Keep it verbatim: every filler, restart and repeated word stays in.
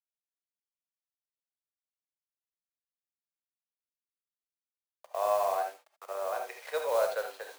اه انت عندك خبرة عشان